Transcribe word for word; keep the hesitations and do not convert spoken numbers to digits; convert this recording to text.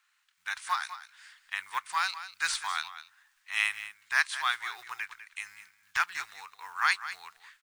that file. And what file? This file. And that's why we open it in W mode or write mode,